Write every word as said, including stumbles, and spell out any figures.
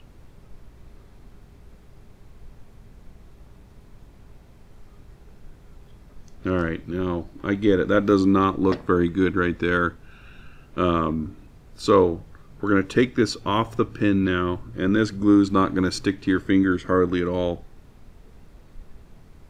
Alright, now I get it. That does not look very good right there. Um, so we're going to take this off the pin now, and this glue is not going to stick to your fingers hardly at all.